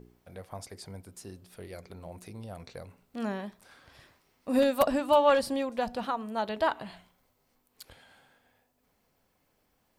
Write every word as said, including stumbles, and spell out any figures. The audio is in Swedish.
Det fanns liksom inte tid för egentligen någonting egentligen. Nej. Och hur, hur, vad var det som gjorde att du hamnade där?